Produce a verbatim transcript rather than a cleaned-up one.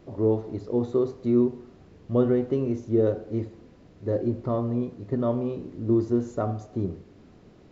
growth is also still moderating this year if the economy loses some steam